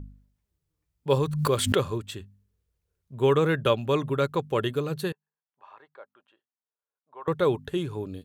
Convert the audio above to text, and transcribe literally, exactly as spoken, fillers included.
ବହୁତ କଷ୍ଟ ହଉଚି । ଗୋଡ଼ରେ ଡମ୍ବଲ୍‌ଗୁଡ଼ାକ ପଡ଼ିଗଲା ଯେ ଭାରି କାଟୁଚି । ଗୋଡ଼ଟା ଉଠେଇ ହଉନି ।